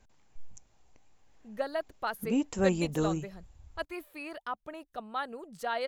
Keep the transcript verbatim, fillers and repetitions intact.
ਗਲਤ ਪਾਸੇ ਗੱਡੀ ਚੱਲਾਉਂਦੇ ਹਨ ਅਤੇ ਫਿਰ ਆਪਣੇ ਕੰਮਾਂ ਨੂੰ ਜਾਇਜ਼